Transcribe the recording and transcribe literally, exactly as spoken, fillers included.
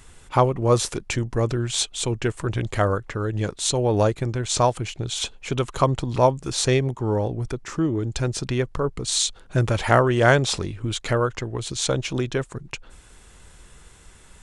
How it was that two brothers, so different in character and yet so alike in their selfishness, should have come to love the same girl with a true intensity of purpose, and that Harry Annesley, whose character was essentially different,